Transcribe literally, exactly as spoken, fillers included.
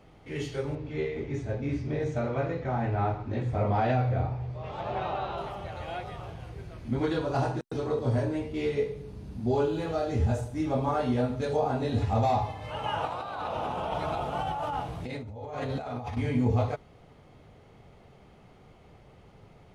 पेश करूं कि इस हदीस में सरवर कायनात ने फरमाया क्या। मैं मुझे वजाहत की जरूरत तो है नहीं कि बोलने वाली हस्ती वमा यंतिकु अनिल हवा इन हुवा इल्ला वह्युन यूहा।